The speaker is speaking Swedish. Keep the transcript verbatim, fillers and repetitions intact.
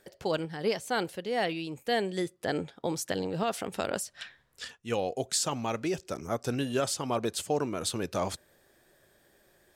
på den här resan. För det är ju inte en liten omställning vi har framför oss. Ja, och samarbeten. Att det nya samarbetsformer som vi inte har haft